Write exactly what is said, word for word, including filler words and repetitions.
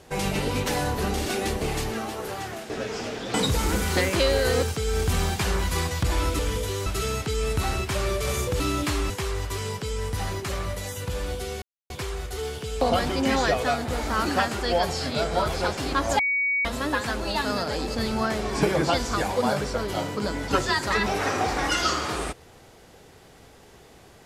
我们今天晚上就是要看这个企鹅小企鹅，它是三十三公分而已，是因为现场不能摄影，不能拍照。